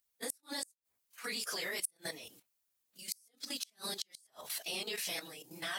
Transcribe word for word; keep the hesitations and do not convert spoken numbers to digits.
This one is pretty clear. It's in the name. You simply challenge yourself and your family not